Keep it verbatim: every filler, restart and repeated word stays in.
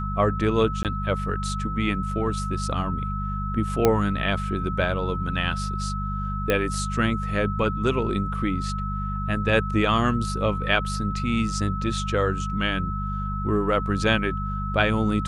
our diligent efforts to reinforce this army before and after the Battle of Manassas, that its strength had but little increased, and that the arms of absentees and discharged men were represented by only